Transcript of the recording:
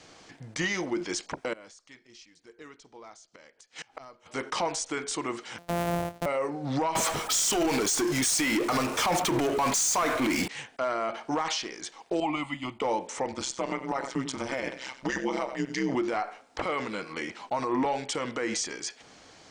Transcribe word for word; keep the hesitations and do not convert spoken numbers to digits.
deal with this uh, skin issues, the irritable aspect, uh, the constant sort of uh, rough soreness that you see, and uncomfortable, unsightly uh, rashes all over your dog from the stomach right through to the head. We will help you deal with that permanently on a long-term basis.